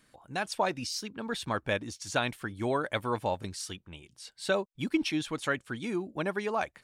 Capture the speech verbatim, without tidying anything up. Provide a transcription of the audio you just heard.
And that's why the Sleep Number Smart Bed is designed for your ever-evolving sleep needs. So you can choose what's right for you whenever you like.